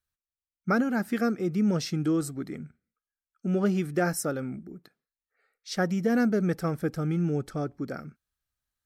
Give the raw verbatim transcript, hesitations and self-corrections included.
من و رفیقم ادی ماشین دوز بودیم. اون موقع هفده سالمون بود. شدیداً به متامفتامین معتاد بودم.